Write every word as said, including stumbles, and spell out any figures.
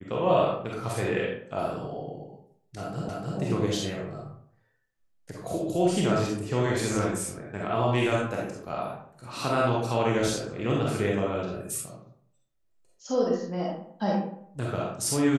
かは、なんかカフェで、あの、な、な、な、なんて表現してんやろうな。なんかコ、コーヒーの味って表現しづらいんですよね。なんか甘みがあったりとか、花の香りがしたりとか、いろんなフレーバーがあるじゃないですか。なんか、そういう